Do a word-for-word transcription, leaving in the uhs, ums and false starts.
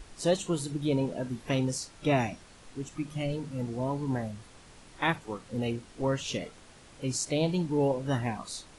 Such was the beginning of the famous gag, which became and long remained afterward in a worse shape, a standing rule of the House.